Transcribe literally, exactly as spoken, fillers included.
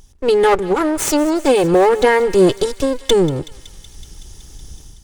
me not one single day more than day eighty-two.